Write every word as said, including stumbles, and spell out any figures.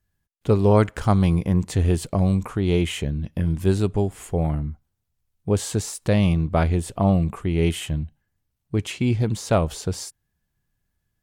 The Lord, coming into his own creation in visible form, was sustained by his own creation, which he himself sustained.